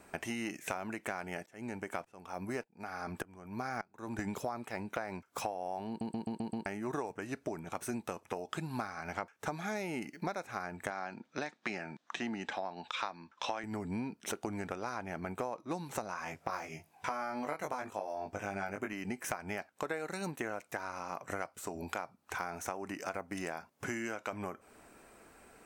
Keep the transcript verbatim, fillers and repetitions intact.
ที่สหรัฐอเมริกาเนี่ยใช้เงินไปกับสงครามเวียดนามจำนวนมากรวมถึงความแข็งแกร่งของในยุโรปและญี่ปุ่นนะครับซึ่งเติบโตขึ้นมานะครับทำให้มาตรฐานการแลกเปลี่ยนที่มีทองคำคอยหนุนสกุลเงินดอลลาร์เนี่ยมันก็ล่มสลายไปทางรัฐบาลของประธานาธิบดีนิกสันเนี่ยก็ได้เริ่มเจรจาระดับสูงกับทางซาอุดิอาระเบียเพื่อกำหนด